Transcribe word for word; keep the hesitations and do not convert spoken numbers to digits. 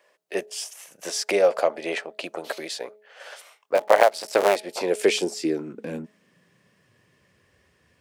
it's the scale of computation will keep increasing. But perhaps it's a race between efficiency and, and